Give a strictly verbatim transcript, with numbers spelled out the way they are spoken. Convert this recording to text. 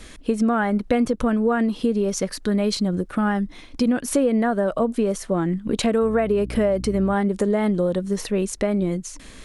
His mind, bent upon one hideous explanation of the crime, did not see another obvious one which had already occurred to the mind of the landlord of the Three Spaniards.